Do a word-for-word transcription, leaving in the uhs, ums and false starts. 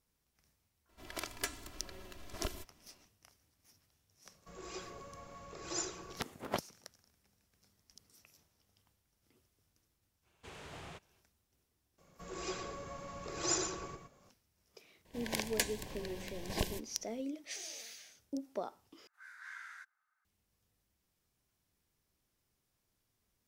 Vous voyez que je fais un freestyle ou pas.